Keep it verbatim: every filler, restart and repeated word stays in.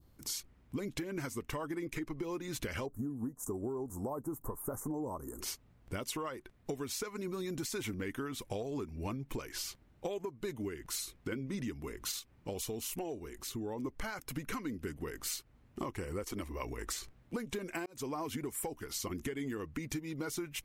LinkedIn has the targeting capabilities to help you reach the world's largest professional audience. That's right, over seventy million decision makers all in one place. All the big wigs, then medium wigs, also small wigs who are on the path to becoming big wigs. Okay, that's enough about wigs. LinkedIn Ads allows you to focus on getting your B two B message